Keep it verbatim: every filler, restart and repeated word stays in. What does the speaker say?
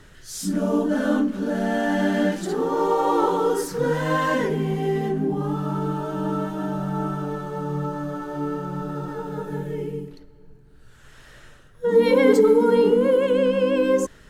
Snowbound plateaus clad in white, little